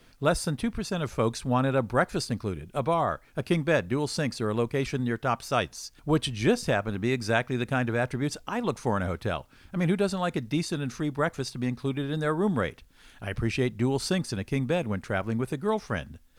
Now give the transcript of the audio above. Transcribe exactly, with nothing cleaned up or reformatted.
Less than two percent of folks wanted a breakfast included, a bar, a king bed, dual sinks, or a location near top sites, which just happen to be exactly the kind of attributes I look for in a hotel. I mean, who doesn't like a decent and free breakfast to be included in their room rate? I appreciate dual sinks and a king bed when traveling with a girlfriend.